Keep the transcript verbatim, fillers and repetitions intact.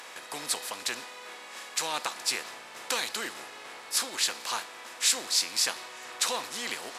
工作方针：抓党建、带队伍、促审判、树形象、创一流、